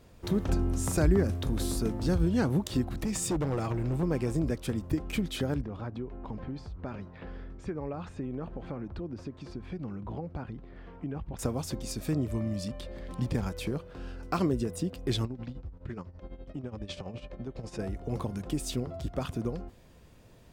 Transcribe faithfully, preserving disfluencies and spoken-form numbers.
Toutes, salut à tous, bienvenue à vous qui écoutez C'est dans l'art, le nouveau magazine d'actualité culturelle de Radio Campus Paris. C'est dans l'art, c'est une heure pour faire le tour de ce qui se fait dans le Grand Paris, une heure pour savoir ce qui se fait niveau musique, littérature, art médiatique et j'en oublie plein. Une heure d'échange, de conseils ou encore de questions qui partent dans